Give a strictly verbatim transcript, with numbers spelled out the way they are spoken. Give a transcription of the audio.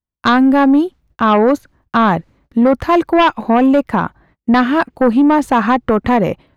ᱟᱝᱜᱟᱢᱤ, ᱟᱣᱚᱥ ᱟᱨ ᱞᱳᱛᱷᱟᱞ ᱠᱚᱣᱟᱜ ᱦᱚᱲ ᱞᱮᱠᱷᱟ ᱱᱟᱦᱟᱜ ᱠᱳᱦᱤᱢᱟ ᱥᱟᱦᱟᱨ ᱴᱚᱴᱷᱟ ᱨᱮ